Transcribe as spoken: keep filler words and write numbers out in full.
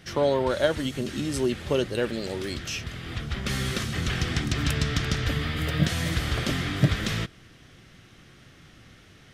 controller wherever you can easily put it that everything will reach.